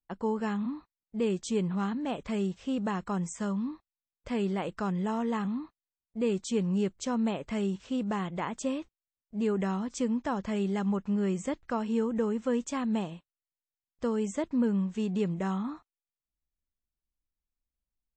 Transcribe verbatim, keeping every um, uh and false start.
cố gắng để chuyển hóa mẹ thầy khi bà còn sống. Thầy lại còn lo lắng để chuyển nghiệp cho mẹ thầy khi bà đã chết. Điều đó chứng tỏ thầy là một người rất có hiếu đối với cha mẹ. Tôi rất mừng vì điểm đó.